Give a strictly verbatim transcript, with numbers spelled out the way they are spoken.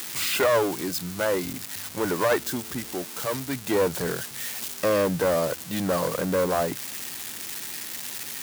show is made when the right two people come together and, uh, you know, and they're like,